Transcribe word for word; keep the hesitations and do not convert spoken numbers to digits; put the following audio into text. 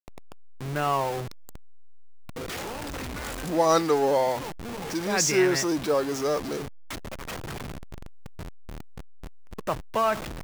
No. Wonderwall. Did God you seriously jog us up, man? What the fuck?